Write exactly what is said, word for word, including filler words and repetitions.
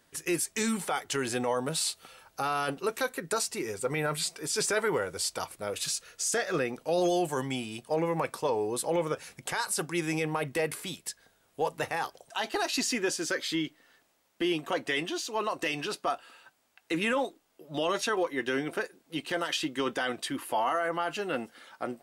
Its, its ooh factor is enormous. And look how dusty it is. I mean, I'm just, it's just everywhere, this stuff now. It's just settling all over me, all over my clothes, all over the... The cats are breathing in my dead feet. What the hell? I can actually see this as actually being quite dangerous. Well, not dangerous, but if you don't monitor what you're doing with it, you can actually go down too far, I imagine, and, and